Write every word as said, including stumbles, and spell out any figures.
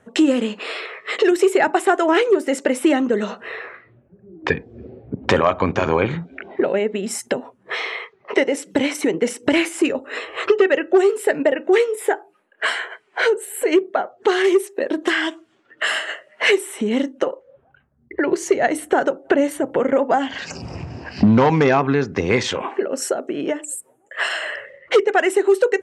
quiere. Lucy se ha pasado años despreciándolo. ¿Te, te lo ha contado él? Lo he visto. De desprecio en desprecio. De vergüenza en vergüenza. Sí, papá, es verdad. Es cierto. Lucy ha estado presa por robar. No me hables de eso. Lo sabías. ¿Y te parece justo que